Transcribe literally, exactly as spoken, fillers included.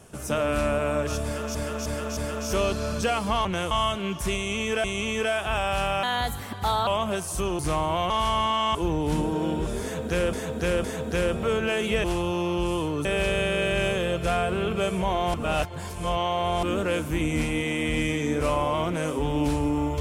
شد جهان آن تیره تیره از آه سوزان او قب قب قبله قلب ما بر ما بر ویران او